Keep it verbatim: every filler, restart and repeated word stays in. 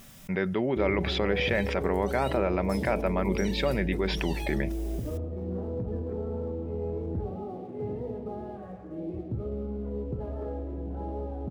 è dovuto all'obsolescenza provocata dalla mancata manutenzione di quest'ultimi.